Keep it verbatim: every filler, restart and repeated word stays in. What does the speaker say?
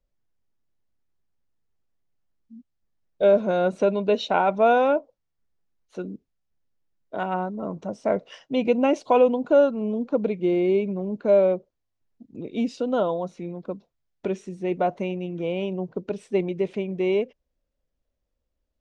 Aham, você não deixava. você- Ah, não, tá certo. Amiga, na escola eu nunca, nunca briguei, nunca. Isso não, assim, nunca precisei bater em ninguém, nunca precisei me defender.